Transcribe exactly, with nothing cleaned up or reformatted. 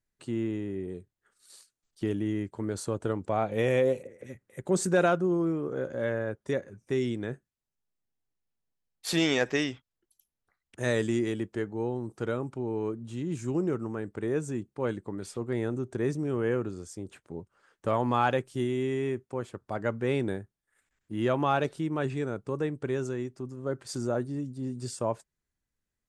que, que ele começou a trampar. É, é, é considerado é, T- TI, né? Sim, é T I. É, ele, ele pegou um trampo de júnior numa empresa e, pô, ele começou ganhando três mil euros, assim, tipo. Então é uma área que, poxa, paga bem, né? E é uma área que, imagina, toda empresa aí, tudo vai precisar de, de, de software.